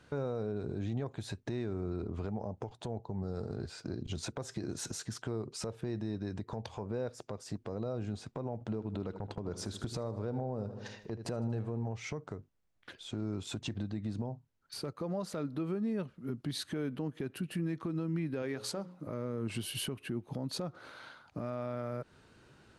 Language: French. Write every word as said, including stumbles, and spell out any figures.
Euh, j'ignore que c'était euh, vraiment important. Comme euh, c'est- je ne sais pas ce que, ce que ce que ça fait des, des, des controverses par-ci par-là. Je ne sais pas l'ampleur de la controverse. Est-ce que ça a vraiment euh, été un événement choc, ce, ce type de déguisement? Ça commence à le devenir, euh, puisque donc il y a toute une économie derrière ça. Euh, je suis sûr que tu es au courant de ça. Euh,